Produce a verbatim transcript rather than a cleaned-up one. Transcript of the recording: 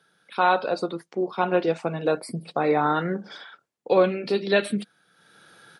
Grad, also das Buch handelt ja von den letzten zwei Jahren und die letzten